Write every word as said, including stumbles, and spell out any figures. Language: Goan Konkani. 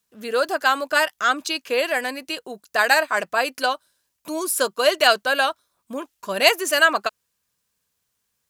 विरोधकांमुखार आमची खेळ रणनिती उक्ताडार हाडपा इतलो तूं सकयल देंवतलो म्हूण खरेंच दिसना म्हाका.